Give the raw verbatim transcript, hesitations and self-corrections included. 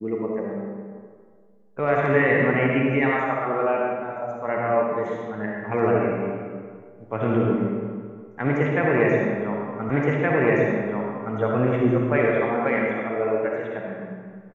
গুলো করতে পারি। তো আসলে মানে এই দিক দিয়ে আমার সকালবেলার কাজ করাটাও বেশ মানে ভালো লাগে আর কি, পছন্দ করি। আমি চেষ্টা করি আসলে য- মানে আমি চেষ্টা করি আসলে য- মানে যখনই সুযোগ পাই বা সময় পাই আমি সকালবেলা ওঠার চেষ্টা করি।